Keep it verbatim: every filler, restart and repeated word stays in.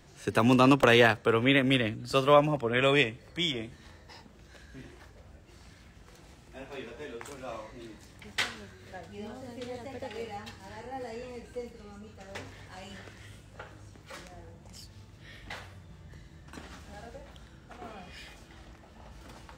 Se está montando para allá. Pero miren, miren. Nosotros vamos a ponerlo bien. Pillen. Agárrala ahí en el centro, mamita. Ahí.